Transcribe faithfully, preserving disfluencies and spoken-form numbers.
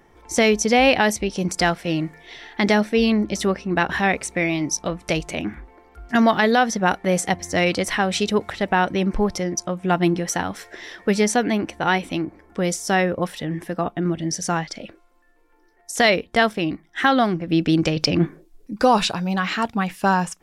So today I was speaking to Delphine, and Delphine is talking about her experience of dating. And what I loved about this episode is how she talked about the importance of loving yourself, which is something that I think was so often forgot in modern society. So, Delphine, how long have you been dating? Gosh, I mean, I had my first